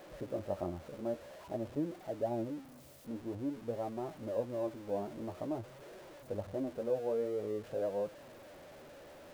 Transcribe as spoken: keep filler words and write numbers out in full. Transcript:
סרטון של החמאס. זאת אומרת, אנשים עדיין מזוהים ברמה מאוד מאוד גבוהה עם החמאס, ולכן אתה לא רואה שיירות